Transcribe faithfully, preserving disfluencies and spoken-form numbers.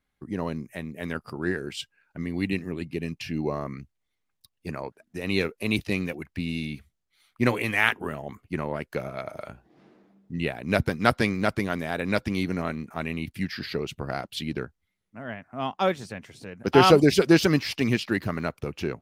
you know, and, and, and their careers. I mean, we didn't really get into, um, you know, any of anything that would be, you know, in that realm, you know, like, uh, yeah, nothing, nothing, nothing on that, and nothing even on, on any future shows, perhaps either. All right. Well, I was just interested. But there's um, some, there's there's some interesting history coming up though too.